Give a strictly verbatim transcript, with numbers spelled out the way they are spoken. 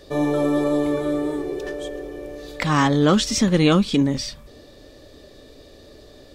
Καλώς τις αγριόχινες.